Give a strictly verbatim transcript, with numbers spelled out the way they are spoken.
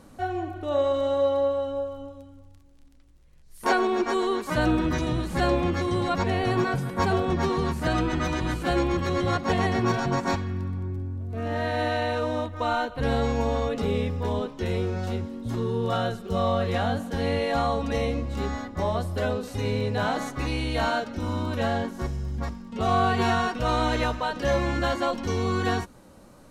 Santo, santo, santo apenas, santo, santo, santo apenas. É o patrão onipotente, suas glórias realmente mostram-se nas criaturas. Glória, glória ao patrão das alturas.